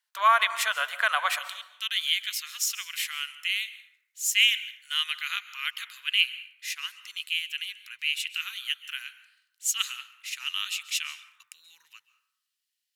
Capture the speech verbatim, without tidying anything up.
चत्वारिंशदधिकनवशतोत्तर एकसहस्रवर्षान्ते सेन् नामकः पाठभवने शान्तिनिकेतने प्रवेशितः, यत्र सः शालाशिक्षाम् अपूर्वत्।